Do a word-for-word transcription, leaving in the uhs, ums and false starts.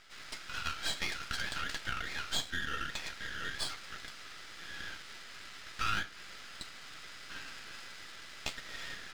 feelings I talked about, you know, superiority and inferiority and so forth. But